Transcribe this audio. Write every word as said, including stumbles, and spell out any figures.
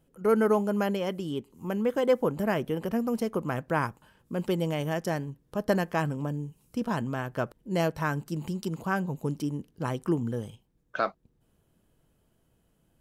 รณรงค์กันมาในอดีตมันไม่ค่อยได้ผลเท่าไหร่จนกระทั่งต้องใช้กฎหมายปราบมันเป็นยังไงคะอาจารย์พัฒนาการของมันที่ผ่านมากับแนวทางกินทิ้งกินขว้างของคนจีนหลายกลุ่มเลยครับ